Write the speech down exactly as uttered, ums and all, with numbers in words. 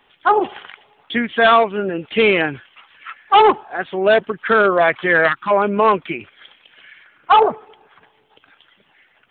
Oh. two thousand ten. Oh. That's a leopard cur right there. I call him Monkey. Oh.